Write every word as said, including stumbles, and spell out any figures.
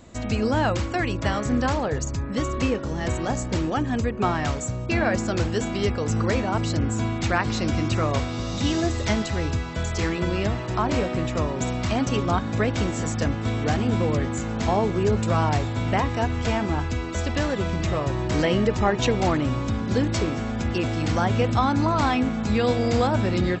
Below thirty thousand dollars. This vehicle has less than one hundred miles. Here are some of this vehicle's great options: traction control, keyless entry, steering wheel audio controls, anti-lock braking system, running boards, all-wheel drive, backup camera, stability control, lane departure warning, Bluetooth. If you like it online, you'll love it in your